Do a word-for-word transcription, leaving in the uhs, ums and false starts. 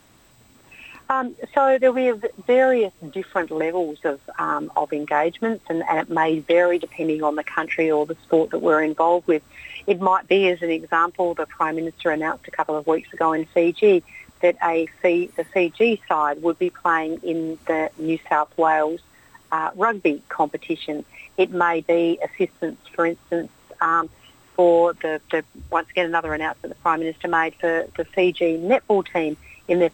Um, so there'll be various different levels of um, of engagements, and, and it may vary depending on the country or the sport that we're involved with. It might be, as an example, the Prime Minister announced a couple of weeks ago in Fiji that a F- the Fiji side would be playing in the New South Wales uh, rugby competition. It may be assistance, for instance, um, for the, the once again another announcement the Prime Minister made for the Fiji netball team in their